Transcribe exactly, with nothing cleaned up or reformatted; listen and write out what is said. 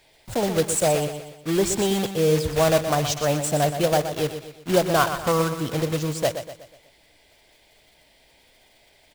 I would say listening is one of my strengths, and I feel like if you have not heard the individuals that